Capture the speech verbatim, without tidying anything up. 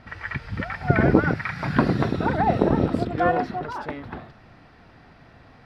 All right, man. All right. Skills on this team.